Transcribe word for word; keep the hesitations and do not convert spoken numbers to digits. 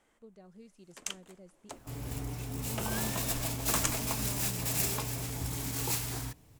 Dalhousie described it as the